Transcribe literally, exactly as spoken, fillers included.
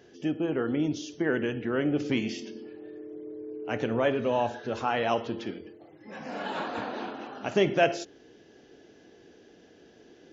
stupid or mean-spirited during the feast, I can write it off to high altitude. I think that's